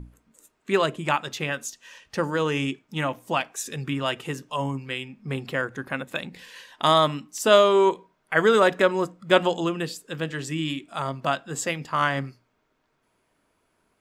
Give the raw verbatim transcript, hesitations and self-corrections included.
feel like he got the chance to really, you know, flex and be like his own main main character kind of thing. Um, so I really liked Gun- Gunvolt Illuminous Avenger Z, um, but at the same time,